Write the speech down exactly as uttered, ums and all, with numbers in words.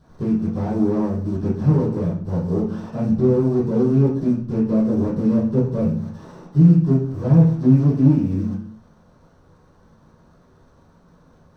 Take the body on to the telegraph pole, and there with only a toothpick on the weapon of defense, he could crash through the deed.